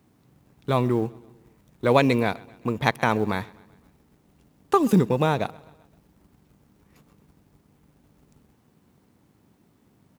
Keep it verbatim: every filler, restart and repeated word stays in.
ลองดูแล้ววันหนึ่งอ่ะมึงแพ็คตามกูมาต้องสนุกมากๆอ่ะ